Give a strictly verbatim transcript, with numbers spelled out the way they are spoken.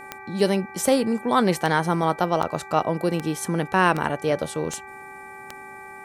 joten se ei niin kuin lannista enää samalla tavalla, koska on kuitenkin semmoinen päämäärätietoisuus.